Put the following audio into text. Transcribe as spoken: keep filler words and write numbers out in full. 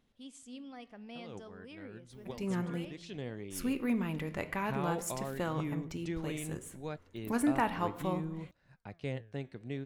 He seemed like a man Hello, delirious with Dingudley. Dictionary. Sweet reminder that God How loves to fill empty doing? places. What is Wasn't that helpful? You? I can't think of new